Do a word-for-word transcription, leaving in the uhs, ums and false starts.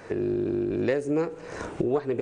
اللازمه واحنا